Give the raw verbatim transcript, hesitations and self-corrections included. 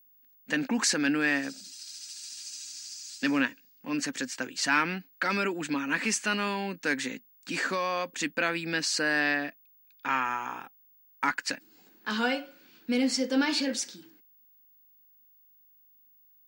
Ten kluk se jmenuje... Nebo ne, on se představí sám. Kameru už má nachystanou, takže ticho, připravíme se a akce. Ahoj, jmenuji se Tomáš Hrbský.